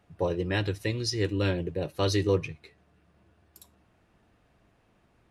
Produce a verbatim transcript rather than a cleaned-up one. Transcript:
by the amount of things he had learned about fuzzy logic.